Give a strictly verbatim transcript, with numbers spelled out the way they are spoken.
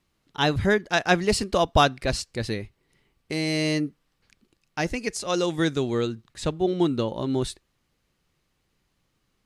I've heard, I, I've listened to a podcast kasi, and I think it's all over the world. Sa buong mundo, almost